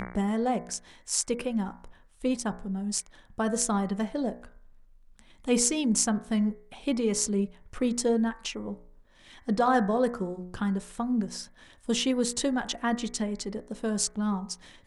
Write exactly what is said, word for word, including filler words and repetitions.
bare legs sticking up, feet uppermost, by the side of a hillock. They seemed something hideously preternatural, a diabolical kind of fungus, for she was too much agitated at the first glance